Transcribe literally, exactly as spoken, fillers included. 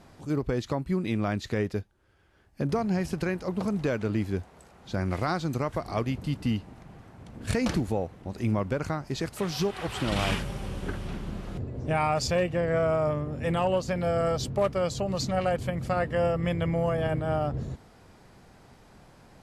Europees kampioen inlineskaten. En dan heeft de Drent ook nog een derde liefde. Zijn razend rappe Audi T T. Geen toeval, want Ingmar Berga is echt verzot op snelheid. Ja, zeker. Uh, in alles in de sporten zonder snelheid vind ik vaak uh, minder mooi. En, uh...